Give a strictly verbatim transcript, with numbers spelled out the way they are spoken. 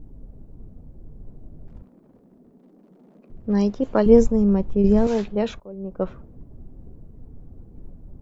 найти полезные материалы для школьников